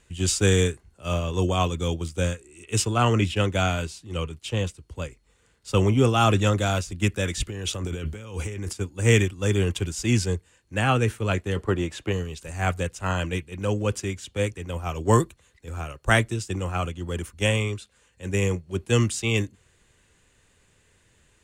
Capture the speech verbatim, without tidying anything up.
you just said uh, a little while ago was that it's allowing these young guys, you know, the chance to play. So when you allow the young guys to get that experience under their belt heading into headed later into the season, now they feel like they're pretty experienced. They have that time. They they know what to expect. They know how to work. They know how to practice. They know how to get ready for games. And then with them seeing